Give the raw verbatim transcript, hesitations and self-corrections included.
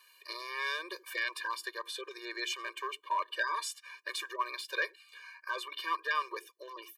and fantastic episode of the Aviation Mentors podcast. Thanks for joining us today. As we count down with only